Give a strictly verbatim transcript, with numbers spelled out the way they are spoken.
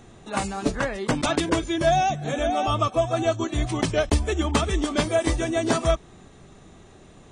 Mbadi muzine, ele ngoma makongo nye budi kude. Binyuma binyume ngari jonye nyamwe.